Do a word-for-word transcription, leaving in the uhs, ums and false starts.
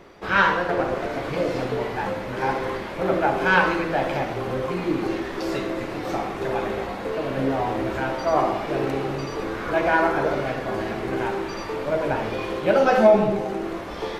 ห้าและจังหวัดประเทศมารวมกันนะครับเพราะลำดับห้านี่เป็นแต่แข่งวันที่สิบถึงสิบสองจังหวัดจังหวัดระยองนะครับก็ยังรายการเราอาจจะทำงานต่อแล้วนะครับก็ไม่เป็นไรเดี๋ยวต้องมาชม